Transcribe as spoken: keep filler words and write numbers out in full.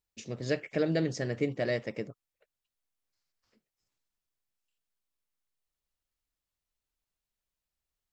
مش متذكر الكلام ده، من سنتين ثلاثة كده.